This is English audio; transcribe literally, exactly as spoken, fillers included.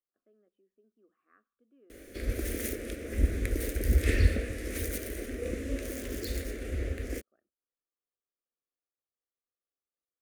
thing that you think you have to do.